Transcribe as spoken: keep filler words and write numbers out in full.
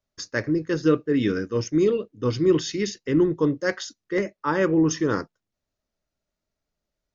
tècniques del període dos mil a dos mil sis en un context que ha evolucionat.